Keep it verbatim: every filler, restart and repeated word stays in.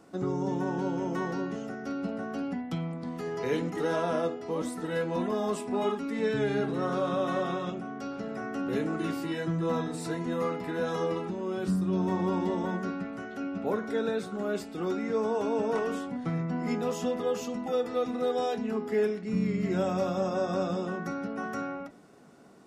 Entrad, postrémonos por tierra, bendiciendo al Señor Creador nuestro, porque Él es nuestro Dios, y nosotros su pueblo, el rebaño que Él guía.